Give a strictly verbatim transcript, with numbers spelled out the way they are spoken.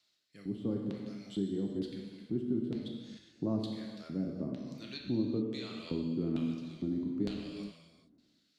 Joku soittaa musiikin opiskelu. Pystyykö sä laskemaan tai vertaamaan? No nyt mulla on piano ollut työnä. Mä niinku piano